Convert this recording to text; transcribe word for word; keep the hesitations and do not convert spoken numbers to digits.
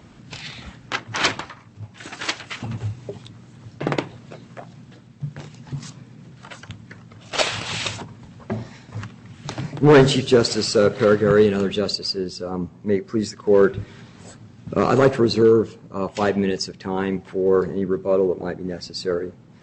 Good morning, Chief Justice uh, Paragari and other justices. Um, may it please the Court, uh, I'd like to reserve uh, five minutes of time for any rebuttal that might be necessary.